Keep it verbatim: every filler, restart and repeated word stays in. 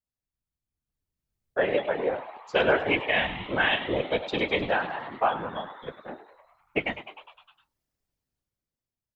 बढ़िया बढ़िया, चलो ठीक है, मैं एक बच्चे लेके जाना है, बाद में ठीक है।